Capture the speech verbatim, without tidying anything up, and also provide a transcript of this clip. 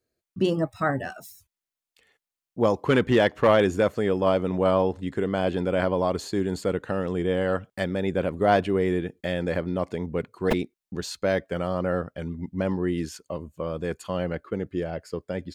being a part of? Well, Quinnipiac Pride is definitely alive and well. You could imagine that I have a lot of students that are currently there and many that have graduated, and they have nothing but great respect and honor and memories of uh, their time at Quinnipiac. So thank you